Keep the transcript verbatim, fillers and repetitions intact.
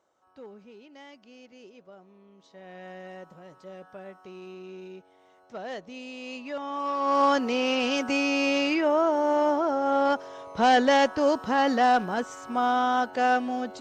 तुहिनगिरिवंशध्वजपटी त्वदीयो नेदीयो फलतु फलमस्माकमुच